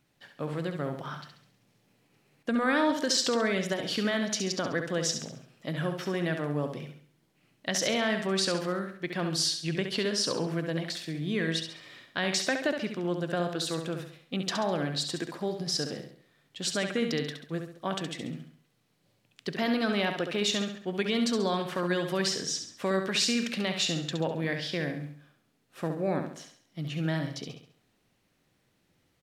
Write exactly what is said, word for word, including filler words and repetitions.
over the robot. The morale of this story is that humanity is not replaceable, and hopefully never will be. As A I voiceover becomes ubiquitous over the next few years, I expect that people will develop a sort of intolerance to the coldness of it, just like they did with autotune. Depending on the application, we'll begin to long for real voices, for a perceived connection to what we are hearing, for warmth and humanity.